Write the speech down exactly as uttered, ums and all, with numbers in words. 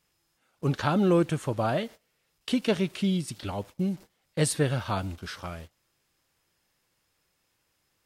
Und kamen Leute vorbei, Kikeriki, sie glaubten, es wäre Hahnengeschrei.